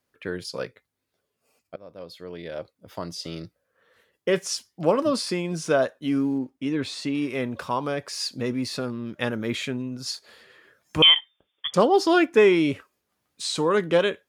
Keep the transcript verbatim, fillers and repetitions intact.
characters. Like, I thought that was really a, a fun scene. It's one of those scenes that you either see in comics, maybe some animations, but it's almost like they sort of get it